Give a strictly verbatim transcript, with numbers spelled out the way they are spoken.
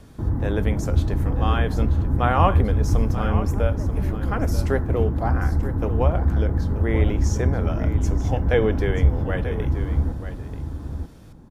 They're living such different lives, and my argument is sometimes that if you kind of strip it all back, the work looks really similar to what they were doing already.